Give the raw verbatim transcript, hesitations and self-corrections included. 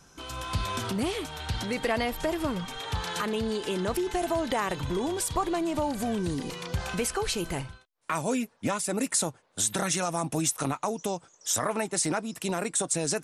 Ne, vyprané v Pervolu. A nyní i nový Pervol Dark Bloom s podmanivou vůní. Vyzkoušejte. Ahoj, já jsem Rixo. Zdražila vám pojistka na auto? Srovnejte si nabídky na rixo tečka cé zet